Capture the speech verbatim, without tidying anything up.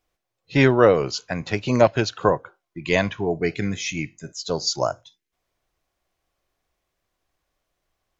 He arose, and taking up his crook, began to awaken the sheep that still slept.